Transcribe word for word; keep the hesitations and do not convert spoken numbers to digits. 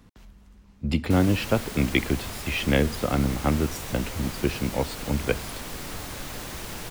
Die kleine Stadt entwickelte sich schnell zu einem Handelszentrum zwischen Ost und West.